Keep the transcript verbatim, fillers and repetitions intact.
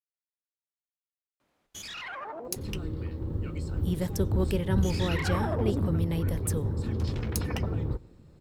Ithatũ kuongerera mũgwanja nĩ ikũmi na ithatũ.